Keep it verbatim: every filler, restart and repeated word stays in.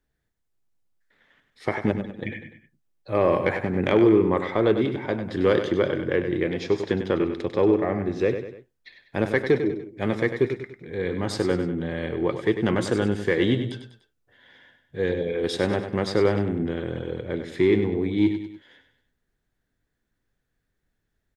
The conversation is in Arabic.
فاحنا اه احنا من اول المرحله دي لحد دلوقتي بقى ال- يعني شفت انت التطور عامل ازاي. انا فاكر انا فاكر آه، مثلا آه، وقفتنا مثلا في عيد آه، سنه مثلا آه، ألفين و